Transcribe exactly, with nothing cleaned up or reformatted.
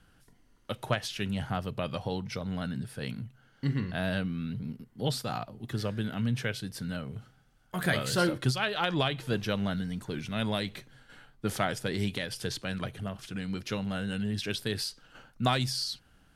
a question you have about the whole John Lennon thing. Mm-hmm. Um, what's that? Because I've been I'm interested to know. Okay, so because I, I like the John Lennon inclusion. I like the fact that he gets to spend like an afternoon with John Lennon, and he's just this nice